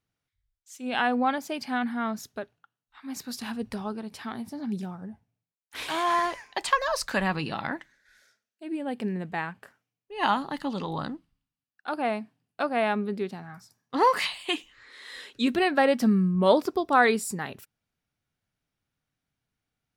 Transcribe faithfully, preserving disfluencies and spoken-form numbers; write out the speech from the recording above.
See, I want to say townhouse, but how am I supposed to have a dog at a town? It doesn't have a yard. Uh, a townhouse could have a yard. Maybe like in the back. Yeah, like a little one. Okay. Okay, I'm going to do a townhouse. Okay. You've been invited to multiple parties tonight.